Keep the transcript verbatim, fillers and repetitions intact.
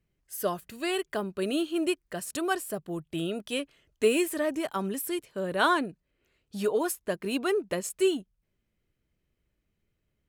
Soft ware company ہنٛد customer support team کہ تیز ردعملہٕ سۭتۍ حٲران۔ یہ اوس تقریبا دستی!